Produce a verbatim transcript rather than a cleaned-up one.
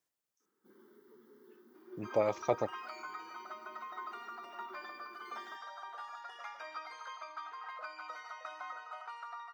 أنت في خطر.